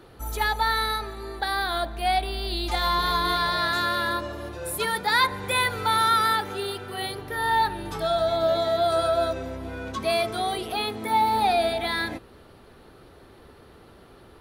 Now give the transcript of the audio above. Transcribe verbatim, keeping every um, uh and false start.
Chabamba querida, ciudad de mágico encanto, te doy entera.